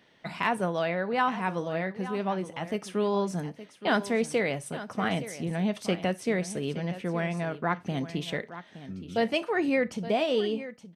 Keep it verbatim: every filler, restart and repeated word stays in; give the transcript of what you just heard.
has a lawyer. We all have a lawyer because we have all these ethics rules, and you know it's very serious. Like clients, you know, you have to take that seriously, even if you're wearing a Rock Band T-shirt. So I think we're here today